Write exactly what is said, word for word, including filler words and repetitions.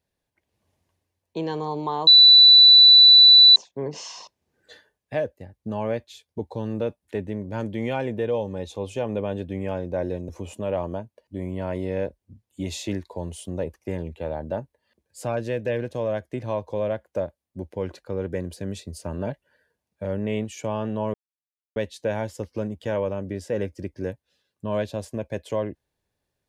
İnanılmaz Evet, yani Norveç bu konuda dediğim gibi hem dünya lideri olmaya çalışıyor hem de bence dünya liderlerinin nüfusuna rağmen dünyayı yeşil konusunda etkileyen ülkelerden. Sadece devlet olarak değil, halk olarak da bu politikaları benimsemiş insanlar. Örneğin şu an Norveç'te her satılan iki arabadan birisi elektrikli. Norveç aslında petrol